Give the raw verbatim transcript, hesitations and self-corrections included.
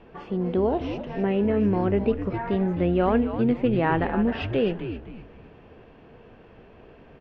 Sin d'uost meina moda decurtins da Glion ina filiala a Mustér.